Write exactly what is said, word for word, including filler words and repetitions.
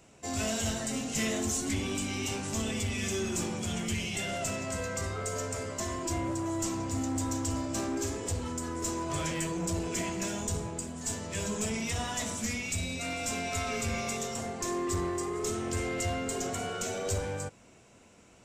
But I can't speak for you, Maria. I only know the way I feel.